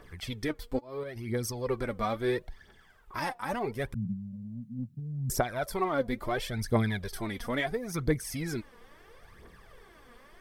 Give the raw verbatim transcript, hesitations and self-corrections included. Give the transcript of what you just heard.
average. He dips below it. He goes a little bit above it. I, I don't get that. That's one of my big questions going into twenty twenty. I think this is a big season.